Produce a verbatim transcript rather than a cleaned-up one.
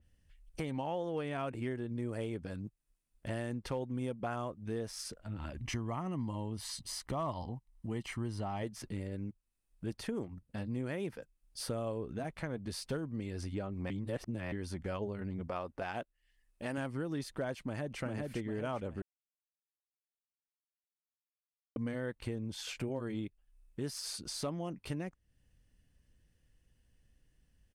came all the way out here to New Haven and told me about this uh, Geronimo's skull, which resides in the tomb at New Haven. So that kind of disturbed me as a young man years ago, learning about that. And I've really scratched my head trying my to head figure it out. Every American story is somewhat connected.